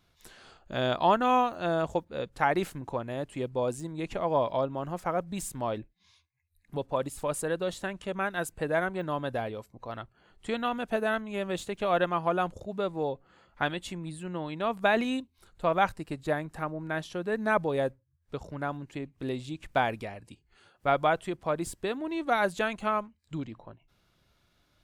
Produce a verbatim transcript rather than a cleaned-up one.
آنا خب تعریف میکنه توی بازی، میگه که آقا آلمان ها فقط بیست مایل با پاریس فاصله داشتن که من از پدرم یه نامه دریافت میکنم. توی نامه پدرم میگه نوشته که آره من حالم خوبه و همه چی میزونه و اینا، ولی تا وقتی که جنگ تموم نشده نباید به خونمون توی بلژیک برگردی و باید توی پاریس بمونی و از جنگ هم دوری کنی.